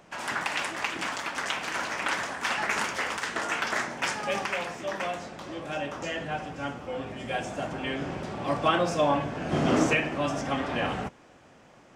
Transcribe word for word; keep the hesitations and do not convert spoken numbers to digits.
Thank you all so much. We've had a fantastic time performing for you guys this afternoon. Our final song is Santa Claus is Coming to Town.